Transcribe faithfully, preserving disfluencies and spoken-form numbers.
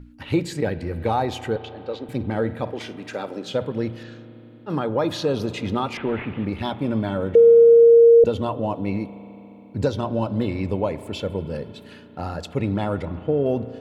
hates the idea of guys' trips and doesn't think married couples should be traveling separately. And my wife says that she's not sure she can be happy in a marriage, does not want me, does not want me, the wife, for several days. Uh, it's putting marriage on hold.